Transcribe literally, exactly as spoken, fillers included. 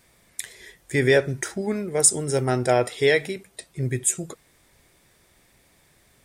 Wir werden tun, was unser Mandat hergibt, in Bezug